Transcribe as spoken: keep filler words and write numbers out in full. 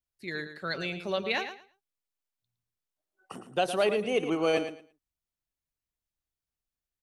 if you're currently in Colombia? That's right, indeed. We were in